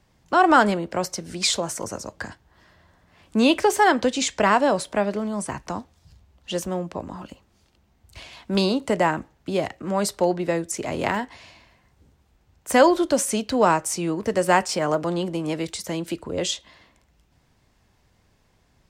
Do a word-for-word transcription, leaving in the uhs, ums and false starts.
Normálne mi proste vyšla slza z oka. Niekto sa nám totiž práve ospravedlnil za to, že sme mu pomohli. My, teda je môj spolubývajúci a ja, celú túto situáciu, teda zatiaľ, lebo nikdy nevieš, či sa infikuješ,